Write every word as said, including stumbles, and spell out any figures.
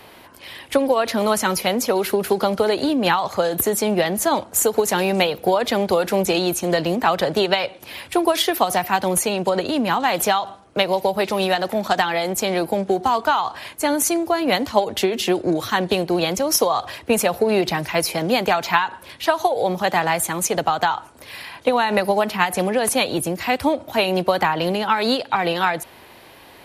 中国承诺向全球输出更多的疫苗和资金援赠，似乎想与美国争夺终结疫情的领导者地位。中国是否在发动新一波的疫苗外交？美国国会众议院的共和党人近日公布报告，将新冠源头直指武汉病毒研究所，并且呼吁展开全面调查。稍后我们会带来详细的报道。另外，美国观察节目热线已经开通，欢迎您拨打零零二一二零二。